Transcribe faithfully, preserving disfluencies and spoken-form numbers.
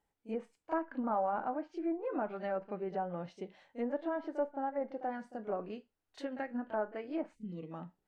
jest tak mała, a właściwie nie ma żadnej odpowiedzialności. Więc zaczęłam się zastanawiać, czytając te blogi, czym tak naprawdę jest Nurma.